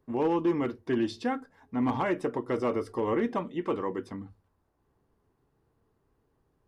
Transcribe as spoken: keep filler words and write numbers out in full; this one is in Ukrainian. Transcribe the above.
Володимир Теліщак намагається показати з колоритом і подробицями.